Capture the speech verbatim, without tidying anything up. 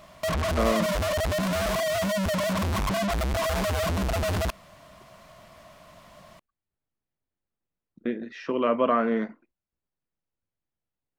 اه الشغل عبارة عن ايه؟